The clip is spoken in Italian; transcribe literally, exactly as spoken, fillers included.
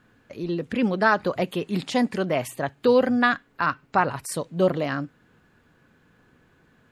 Il primo dato è che il centrodestra torna a Palazzo d'Orléans.